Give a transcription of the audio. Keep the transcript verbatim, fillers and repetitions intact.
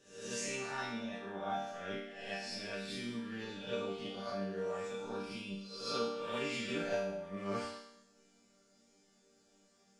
At the same time, you can't grow up, right? You have two really pivotal people come into your life at fourteen. So, what did you do at that moment?